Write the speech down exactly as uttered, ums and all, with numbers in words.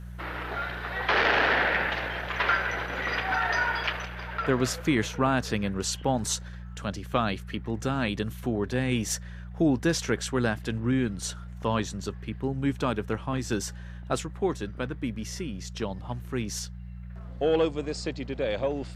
There was fierce rioting in response. twenty-five people died in four days. Whole districts were left in ruins. Thousands of people moved out of their houses, as reported by the B B C's John Humphreys. All over this city today, whole